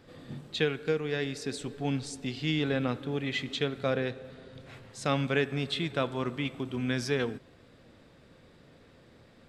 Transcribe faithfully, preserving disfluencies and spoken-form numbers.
cel căruia îi se supun stihiile naturii și cel care s-a învrednicit a vorbi cu Dumnezeu.